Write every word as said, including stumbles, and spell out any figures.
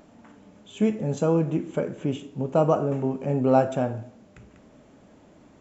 sweet and sour deep fried fish Murtabak Lembu and Belacan